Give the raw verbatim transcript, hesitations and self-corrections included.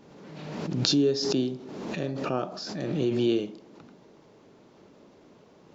G S T N Parks and A V A